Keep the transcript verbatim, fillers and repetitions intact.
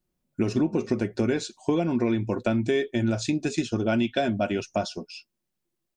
Los grupos protectores juegan un rol importante en la síntesis orgánica en varios pasos.